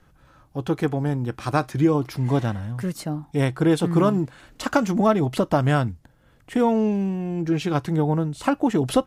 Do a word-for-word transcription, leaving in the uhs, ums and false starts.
어떻게 보면 이제 받아들여 준 거잖아요. 그렇죠. 예, 그래서 음. 그런 착한 주무관이 없었다면 최용준 씨 같은 경우는 살 곳이 없었